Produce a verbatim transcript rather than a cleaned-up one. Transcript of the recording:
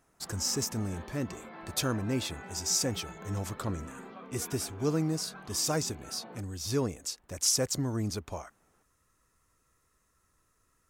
consistently impending, determination is essential in overcoming them. It's this willingness, decisiveness, and resilience that sets Marines apart.